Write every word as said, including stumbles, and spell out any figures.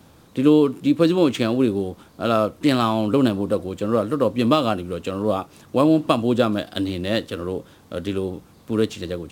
ဒီလိုဒီဖွဲ့စည်းပုံအခြေခံဥပဒေကိုအဲ့ဒါပြင်လာအောင်လုပ်နိုင်ဖို့အတွက်ကိုကျွန်တော်တို့ကလွတ်တော်ပြင်ပကနေပြီးတော့ကျွန်တော်တို့ကဝိုင်းဝန်းပံ့ပိုးကြမယ်အနေနဲ့ကျွန်တော်တို့ဒီလိုပူရဲချီတဲ့ချက်ကို